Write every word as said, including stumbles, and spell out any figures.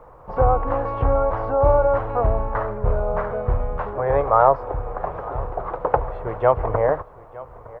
What do you think, Miles? Should we jump from here?